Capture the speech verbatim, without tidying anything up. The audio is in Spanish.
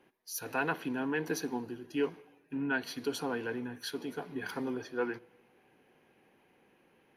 Satana finalmente se convirtió en una exitosa bailarina exótica viajando de ciudad en ciudad.